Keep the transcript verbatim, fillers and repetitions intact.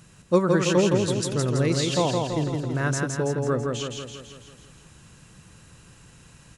Over her shoulders was thrown a lace shawl pinned with a massive gold brooch.